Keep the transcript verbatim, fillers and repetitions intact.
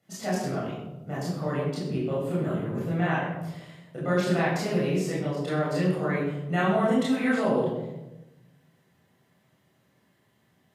His testimony meant, according to people familiar with the matter. The burst of activity signals Durham's inquiry, now more than two years old,